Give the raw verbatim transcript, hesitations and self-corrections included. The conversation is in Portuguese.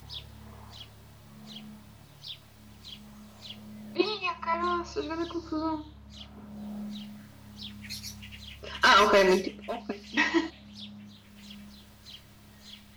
Ih, caraças, grande confusão. Ah, ok, muito. Ok.